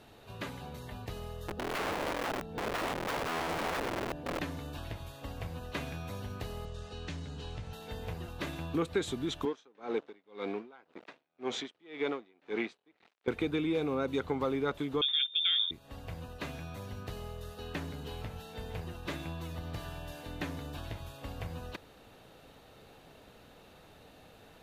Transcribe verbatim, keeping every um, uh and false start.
Lo stesso discorso vale per i gol annullati. Non si spiegano gli interisti perché D'Elia non abbia convalidato il gol.